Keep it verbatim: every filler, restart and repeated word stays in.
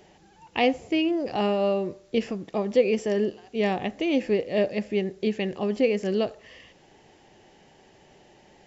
I think um if an object is a ya I think if it uh if an if an object is a lot